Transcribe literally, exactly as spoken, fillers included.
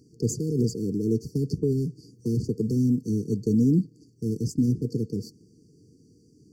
كثير الصغار للإكفاء فقدان الجنين أثناء فترة